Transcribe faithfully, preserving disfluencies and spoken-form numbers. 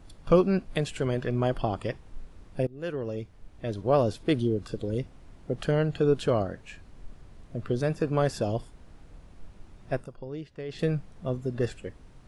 potent instrument in my pocket, I literally, as well as figuratively, returned to the charge, and presented myself at the police station of the district.